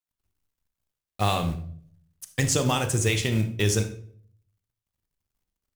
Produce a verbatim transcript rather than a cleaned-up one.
Um, and so monetization isn't